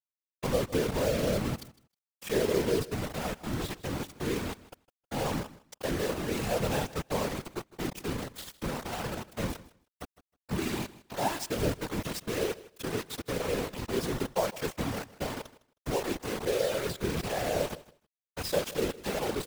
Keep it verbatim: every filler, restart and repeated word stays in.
little bit where um, Shirley lives in the pop music industry. Um, and then we have an after party featuring you know, the last event that we just did to explain is a departure from that. What we did there is we had essentially an oldest